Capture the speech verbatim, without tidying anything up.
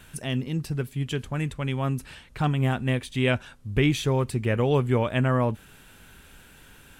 and into the future. twenty twenty-one's coming out next year. Be sure to get all of your N R L